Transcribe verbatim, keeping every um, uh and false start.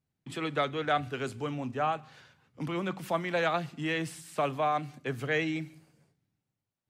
celui de-al doilea război mondial, împreună cu familia ei salva evreii